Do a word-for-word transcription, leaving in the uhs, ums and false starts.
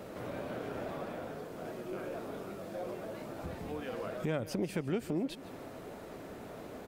Ja, ziemlich verblüffend.